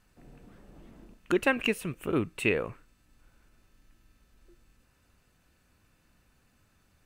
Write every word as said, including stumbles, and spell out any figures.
Good time to get some food, too.